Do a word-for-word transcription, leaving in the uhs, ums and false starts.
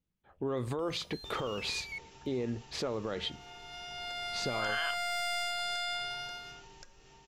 reversed curse in Celebration. So